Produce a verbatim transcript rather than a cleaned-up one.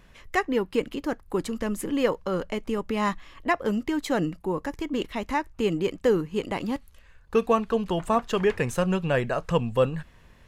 Các điều kiện kỹ thuật của trung tâm dữ liệu ở Ethiopia đáp ứng tiêu chuẩn của các thiết bị khai thác tiền điện tử hiện đại nhất. Cơ quan công tố Pháp cho biết cảnh sát nước này đã thẩm vấn